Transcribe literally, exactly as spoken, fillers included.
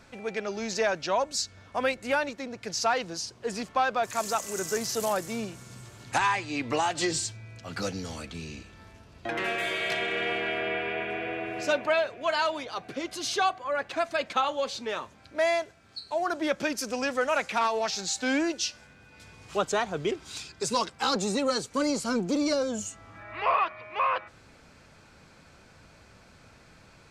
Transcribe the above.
we're going to lose our jobs. I mean, the only thing that can save us is if Bobo comes up with a decent idea. Hey, you bludgers, I got an idea. So, bro, what are we, a pizza shop or a cafe car wash now? Man, I want to be a pizza deliverer, not a car washing stooge. What's that, Habib? It's like Al Jazeera's funniest home videos. Mott, Mott!